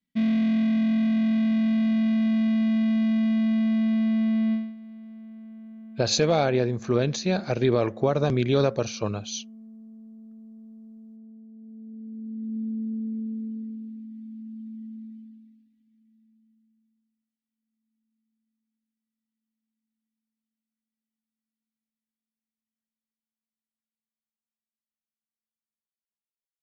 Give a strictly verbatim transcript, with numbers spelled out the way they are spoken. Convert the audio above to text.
La seva àrea d'influència arriba al quart de milió de persones.